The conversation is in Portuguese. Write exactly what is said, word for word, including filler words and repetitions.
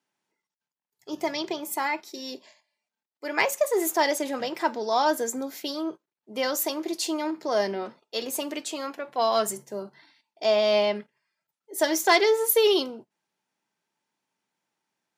E também pensar que, por mais que essas histórias sejam bem cabulosas, no fim, Deus sempre tinha um plano. Ele sempre tinha um propósito. É... São histórias, assim...